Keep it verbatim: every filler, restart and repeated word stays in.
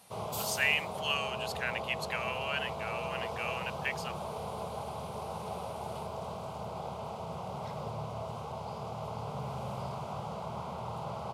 The same flow just kind of keeps going and going and going. It picks up.